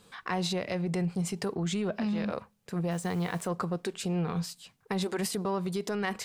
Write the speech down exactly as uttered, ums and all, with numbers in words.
a že evidentne si to užíva, mm-hmm. že to viazanie a celkovo tú činnosť. A že proste bolo vidieť to nadšenie